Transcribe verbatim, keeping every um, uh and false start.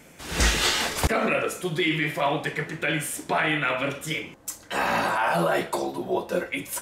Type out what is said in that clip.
Comrades, today we found a capitalist spy in our team. Ah, I like cold water, it's